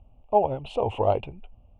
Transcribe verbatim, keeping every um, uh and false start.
Oh, I am so frightened.